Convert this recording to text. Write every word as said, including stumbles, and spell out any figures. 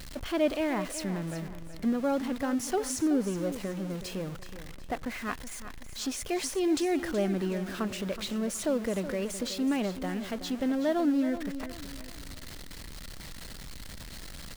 The petted heiress, remember, and the world had gone so smoothly with her hitherto, that perhaps she scarcely endured calamity or contradiction with so good a grace as she might have done had she been a little nearer perfection.